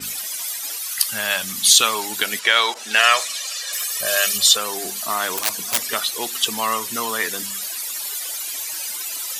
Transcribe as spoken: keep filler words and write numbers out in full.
Um, so we're going to go now. Um, so I will have the podcast up tomorrow, no later than